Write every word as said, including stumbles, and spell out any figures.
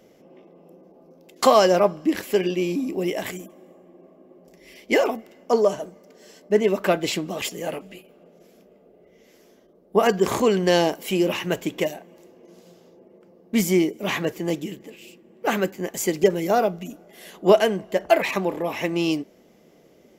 قال رب اغفir li ve li ahi. Ya Rab, Allah'ım beni ve kardeşimi bağışla ya Rabbi. Ve edhulna fi rahmetike. Bizi rahmetine girdir. Rahmetine esirgeme ya Rabbi. Ve ente erhamur rahimin.